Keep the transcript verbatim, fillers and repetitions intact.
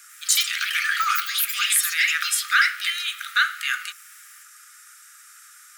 Può essere abbassante, importante anche